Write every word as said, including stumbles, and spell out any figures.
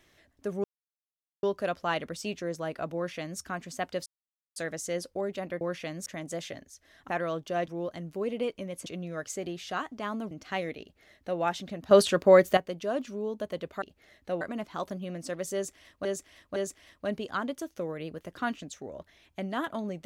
The rule could apply to procedures like abortions, contraceptive services, or gender abortions transitions. A federal judge ruled and voided it in its in New York City, shot down the entirety. The Washington Post reports that the judge ruled that the Department, the Department of Health and Human Services was, was went beyond its authority with the conscience rule. And not only